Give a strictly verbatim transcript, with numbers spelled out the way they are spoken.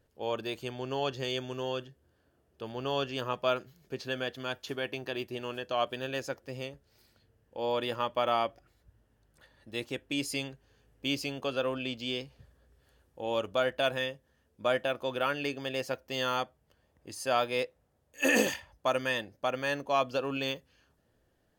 और देखिए मुनोज है, ये मुनोज, तो मुनोज यहाँ पर पिछले मैच में अच्छी बैटिंग करी थी इन्होंने, तो आप इन्हें ले सकते हैं। और यहाँ पर आप देखिए पी सिंह, पी सिंह को ज़रूर लीजिए। और बर्टर हैं, बर्टर को ग्रांड लीग में ले सकते हैं आप। इससे आगे परमैन, परमैन को आप ज़रूर लें।